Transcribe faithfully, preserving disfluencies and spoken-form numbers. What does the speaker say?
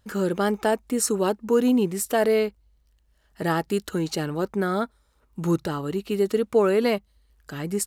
घर बांदतात ती सुवात बरी न्ही दिसता रे. रातीं थंयच्यान वतना भुतावरी कितें तरी पळयलें काय दिसता.